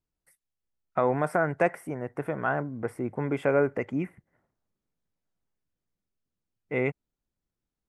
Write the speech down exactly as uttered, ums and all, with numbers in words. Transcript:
او مثلا تاكسي نتفق معاه بس يكون بيشغل التكييف. ايه؟